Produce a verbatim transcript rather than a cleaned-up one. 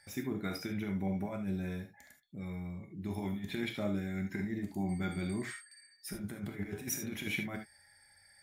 Sigur că strângem bomboanele uh, duhovnicești ale întâlnirii cu un bebeluș. Suntem pregătiți să ducem și mai